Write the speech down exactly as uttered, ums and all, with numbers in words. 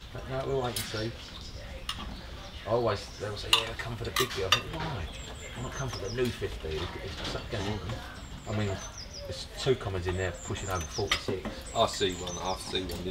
No, we'll wait and see. I always, they'll say, yeah, come for the big deal. I think, why? I want to come for the new fifty. It's such going on. I mean, there's two commons in there pushing over forty-six. I see one, I see one.